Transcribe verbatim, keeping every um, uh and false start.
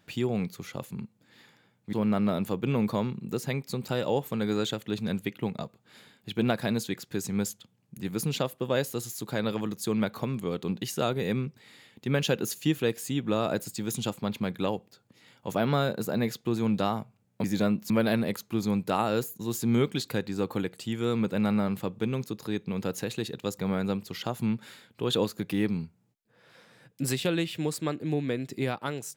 Gruppierungen zu schaffen. Wie wir zueinander in Verbindung kommen, das hängt zum Teil auch von der gesellschaftlichen Entwicklung ab. Ich bin da keineswegs Pessimist. Die Wissenschaft beweist, dass es zu keiner Revolution mehr kommen wird. Und ich sage eben, die Menschheit ist viel flexibler, als es die Wissenschaft manchmal glaubt. Auf einmal ist eine Explosion da. Und wie sie dann, wenn eine Explosion da ist, so ist die Möglichkeit dieser Kollektive, miteinander in Verbindung zu treten und tatsächlich etwas gemeinsam zu schaffen, durchaus gegeben. Sicherlich muss man im Moment eher Angst